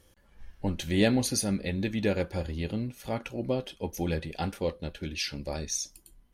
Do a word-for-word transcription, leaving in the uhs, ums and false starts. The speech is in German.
Und wer muss es am Ende wieder reparieren?, fragt Robert, obwohl er die Antwort natürlich schon weiß.